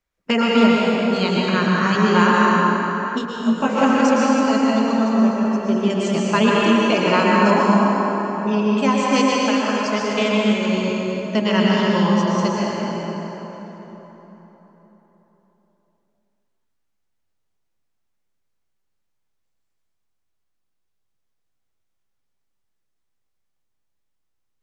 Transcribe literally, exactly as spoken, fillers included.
Pero bien, bien, a ahí va. Y y, por ejemplo, eso me gustaría como saber tu experiencia, para irte integrando, eh, ¿qué has hecho para conocer gente, tener amigos, etcétera?